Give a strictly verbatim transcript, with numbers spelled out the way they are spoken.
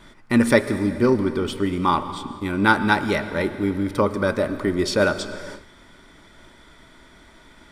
and effectively build with those three D models. You know, not, not yet, right? We, we've talked about that in previous setups.